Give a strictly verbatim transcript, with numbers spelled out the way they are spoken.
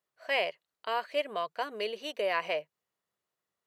खैर, आख़िर मौक़ा मिल ही गया है।